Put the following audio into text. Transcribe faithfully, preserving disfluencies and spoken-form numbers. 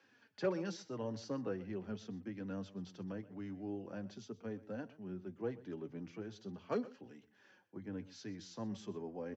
telling us that on Sunday he'll have some big announcements to make. We will anticipate that with a great deal of interest, and hopefully we're going to see some sort of a way